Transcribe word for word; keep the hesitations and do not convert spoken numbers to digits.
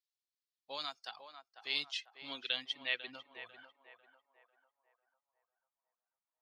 O Natal, verde, uma grande neve enorme.